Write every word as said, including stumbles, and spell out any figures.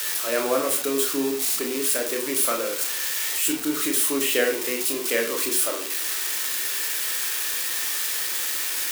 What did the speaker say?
I am one of those who believes that every father should do his full share in taking care of his family.